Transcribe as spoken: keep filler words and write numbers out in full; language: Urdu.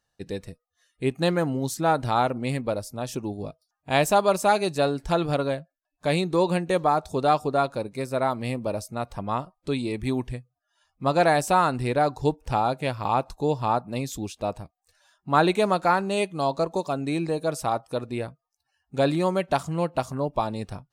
دیتے تھے۔ اتنے میں موسلا دھار مہ برسنا شروع ہوا، ایسا برسا کہ جل تھل بھر گیا۔ کہیں دو گھنٹے بعد خدا خدا کر کے ذرا مہ برسنا تھما تو یہ بھی اٹھے، مگر ایسا اندھیرا گھپ تھا کہ ہاتھ کو ہاتھ نہیں سوچتا تھا۔ مالک مکان نے ایک نوکر کو قندیل دے کر ساتھ کر دیا۔ گلیوں میں ٹخنوں ٹخنوں پانی تھا۔